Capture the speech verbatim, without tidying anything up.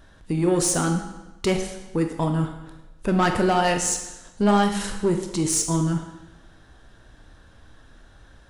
For your son, death with honour. For my Callias, life with dishonour.